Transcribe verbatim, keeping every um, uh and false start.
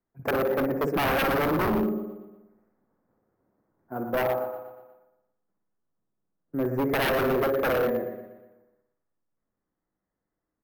انت بتحب تسمع اغاني برضه؟ البحر، مزيكا عجبتك كلام.